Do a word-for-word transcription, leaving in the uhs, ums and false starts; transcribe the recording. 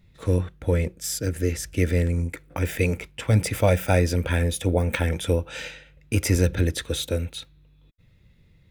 core points of this, giving, I think, twenty-five thousand pounds to one council. It is a political stunt.